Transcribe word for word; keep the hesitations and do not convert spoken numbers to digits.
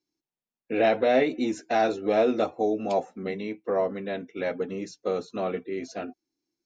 Rabai is as well the home of many prominent Lebanese personalities and